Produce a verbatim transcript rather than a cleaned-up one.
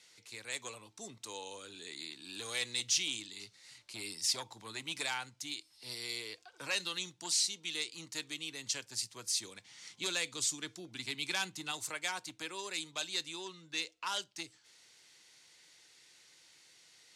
che regolano appunto le, le O N G le, che si occupano dei migranti, eh, rendono impossibile intervenire in certe situazioni. Io leggo su Repubblica: i migranti naufragati per ore in balia di onde alte